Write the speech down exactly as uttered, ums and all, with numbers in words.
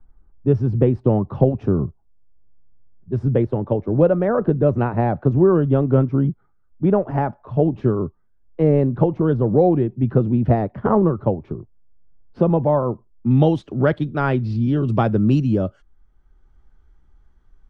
This is based on culture. This is based on culture. What America does not have, because we're a young country, we don't have culture, and culture is eroded because we've had counterculture. Some of our most recognized years by the media